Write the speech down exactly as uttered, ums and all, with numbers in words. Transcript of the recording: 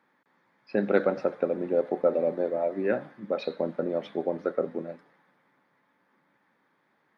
Sempre he pensat que la millor època de la meva àvia va ser quan tenia els fogons de carbonet.